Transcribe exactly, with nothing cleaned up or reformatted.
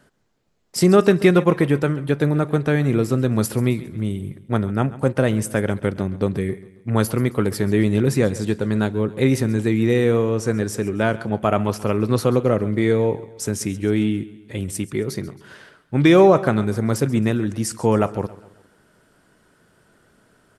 Sí, no te entiendo porque yo también, yo tengo una cuenta de vinilos donde muestro mi, mi, bueno, una cuenta de Instagram, perdón, donde muestro mi colección de vinilos y a veces yo también hago ediciones de videos en el celular como para mostrarlos, no solo grabar un video sencillo y, e insípido, sino un video bacán donde se muestra el vinilo, el disco, la portada.